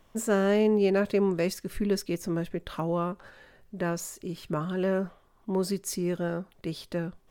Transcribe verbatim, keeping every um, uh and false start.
sein, je nachdem, um welches Gefühl es geht, zum Beispiel Trauer, dass ich male, musiziere, dichte